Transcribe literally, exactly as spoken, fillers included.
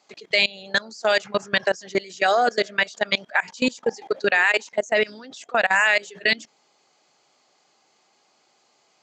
que tem não só as movimentações religiosas, mas também artísticos e culturais, recebe muitos corais, grandes